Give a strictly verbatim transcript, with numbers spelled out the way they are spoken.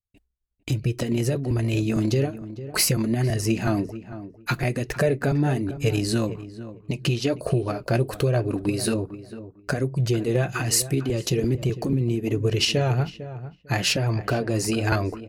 empeta neezaguma neeyongyera kuhisa munaana z'eihangwe. Akayaga tikari k'amaani erizooba, nikiija kuhuha karikutwara burigwizooba, karikugyendera aha speed ya kilometer ikumi n'ibiri buri shaaha aha shaaha mukaaga z'eihangwe.